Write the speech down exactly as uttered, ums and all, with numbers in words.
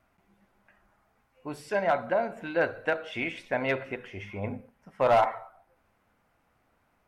Ussan iɛeddan tella d taqcict am yakk tiqcicin, tefṛeḥ.